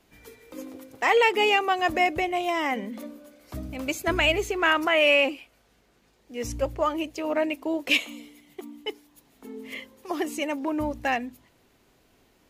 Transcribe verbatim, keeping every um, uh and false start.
Talaga yung mga bebe na yan. Imbis na mainis si mama eh. Diyos ko po ang hitsura ni Cookie. Mga sinabunutan.